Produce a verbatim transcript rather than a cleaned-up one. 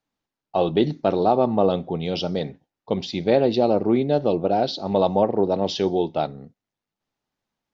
El vell parlava malenconiosament, com si vera ja la ruïna del braç amb la mort rodant al seu voltant.